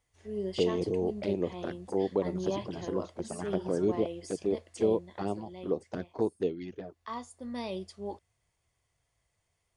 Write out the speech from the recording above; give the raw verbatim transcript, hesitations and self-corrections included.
pero eh, los tacos, bueno, no sé si conocen los que son los tacos de birria. Yo, te, yo amo los tacos de birria.